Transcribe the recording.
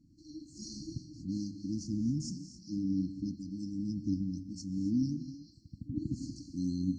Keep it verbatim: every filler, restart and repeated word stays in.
La creencia hermosa, eh, fue también un momento de una especie de vida. Eh,